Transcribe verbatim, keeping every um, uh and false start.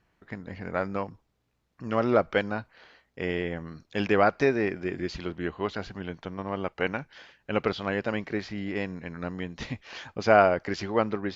que en general no, no vale la pena. eh, el debate de, de- de si los videojuegos se hacen violentos o no, no vale la pena. En lo personal, yo también crecí en, en un ambiente, o sea, crecí jugando